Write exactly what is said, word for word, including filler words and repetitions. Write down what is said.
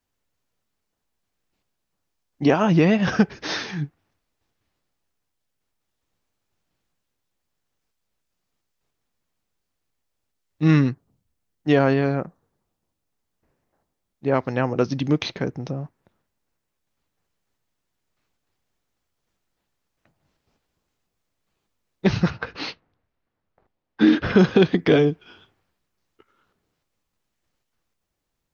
Ja, yeah. Mm. Ja, ja, ja. Ja, aber ja, da sind die Möglichkeiten da. Geil.